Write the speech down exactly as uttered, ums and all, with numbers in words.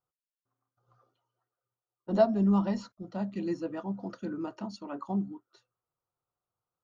Madame de Noirès conta qu'elle les avait rencontrés le matin sur la grande route.